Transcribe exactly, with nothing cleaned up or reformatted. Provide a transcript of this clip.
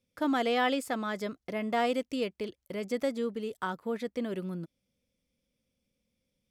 പ്രമുഖ മലയാളി സമാജം രണ്ടായിരത്തിഎട്ടിൽ രജത ജൂബിലി ആഘോഷത്തിനൊരുങ്ങുന്നു